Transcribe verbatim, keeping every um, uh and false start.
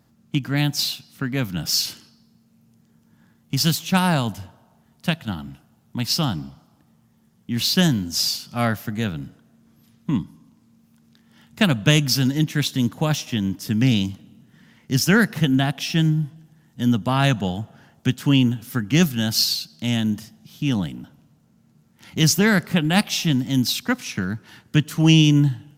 he grants forgiveness. He says, child, teknon, my son, your sins are forgiven. Hmm. Kind of begs an interesting question to me. Is there a connection in the Bible between forgiveness and healing? Is there a connection in Scripture between